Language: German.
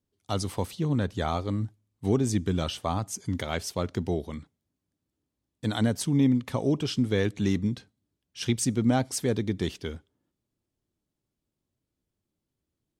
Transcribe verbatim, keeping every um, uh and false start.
Also vor vierhundert Jahren, wurde Sibylla Schwarz in Greifswald geboren. In einer zunehmend chaotischen Welt lebend, schrieb sie bemerkenswerte Gedichte.